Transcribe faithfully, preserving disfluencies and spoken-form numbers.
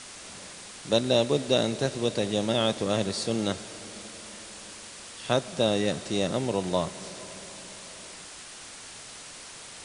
بل لا بد أن تثبت جماعة أهل السنة حتى يأتي أمر الله.